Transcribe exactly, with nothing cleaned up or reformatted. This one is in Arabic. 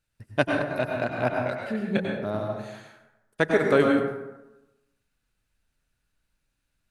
آه. فاكر طيب.